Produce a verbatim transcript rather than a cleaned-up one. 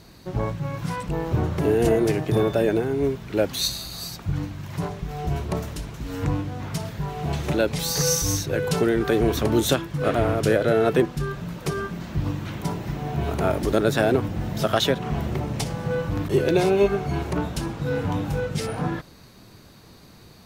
Yan, nakakita na tayo ng gloves. Gloves. Kukunin natin yung sa bulsa para bayaran na natin. Uh, Buta na sa ano, sa cashier. Ayan na.